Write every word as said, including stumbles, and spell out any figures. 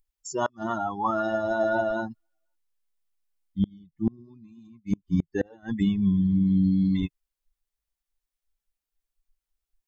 السماوات ائتوني بكتاب من